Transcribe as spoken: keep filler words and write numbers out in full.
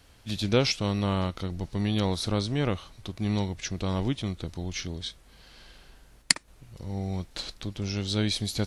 Видите, да, что она как бы поменялась в размерах. Тут немного почему-то она вытянутая получилась. Вот. Тут уже в зависимости от